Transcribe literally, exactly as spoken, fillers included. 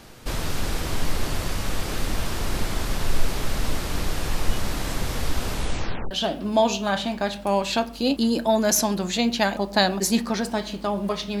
Że można sięgać po środki i one są do wzięcia, potem z nich korzystać i tą właśnie